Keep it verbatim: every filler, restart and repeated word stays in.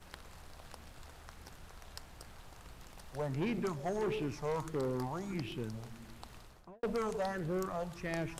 When he divorces her for a reason other than her unchaste